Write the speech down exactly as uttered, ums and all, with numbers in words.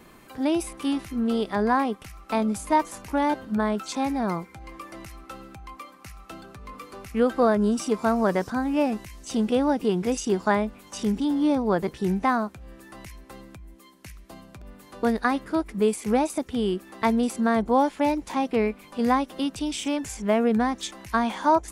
Please give me a like and subscribe my channel. 如果您喜欢我的烹饪，请给我点个喜欢，请订阅我的频道。When I cook this recipe, I miss my boyfriend Tiger. He likes eating shrimps very much. I hope